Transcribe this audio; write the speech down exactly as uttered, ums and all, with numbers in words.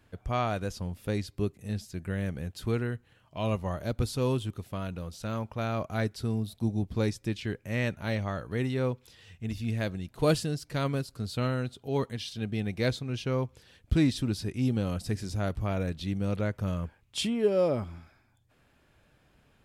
Pod. That's on Facebook, Instagram, and Twitter. All of our episodes you can find on SoundCloud, iTunes, Google Play, Stitcher, and iHeartRadio. And if you have any questions, comments, concerns, or interested in being a guest on the show, please shoot us an email at texas high pod at gmail dot com. Cheer.